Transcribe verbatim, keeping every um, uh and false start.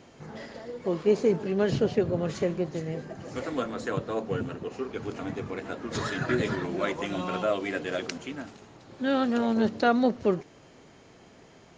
Porque es el primer socio comercial que tenemos. No estamos demasiado atados por el Mercosur, que justamente por estatuto se impide que Uruguay tenga un tratado bilateral con China. No, no, no estamos porque